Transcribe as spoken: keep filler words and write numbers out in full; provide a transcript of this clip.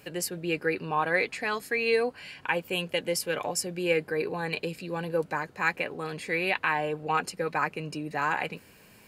that this would be a great moderate trail for you. I think that this would also be a great one if you want to go backpack at Lone Tree. I want to go back and do that. I think